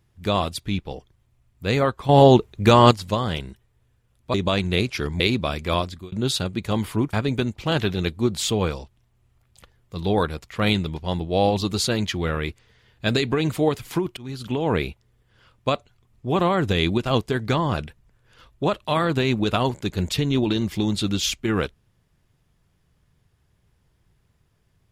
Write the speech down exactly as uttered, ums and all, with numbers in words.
God's people. They are called God's vine. They by nature may by God's goodness have become fruit, having been planted in a good soil. The Lord hath trained them upon the walls of the sanctuary, and they bring forth fruit to his glory. But what are they without their God? What are they without the continual influence of the Spirit?